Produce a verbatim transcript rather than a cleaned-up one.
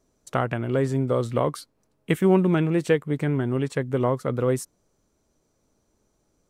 start analyzing those logs. If you want to manually check, we can manually check the logs. Otherwise,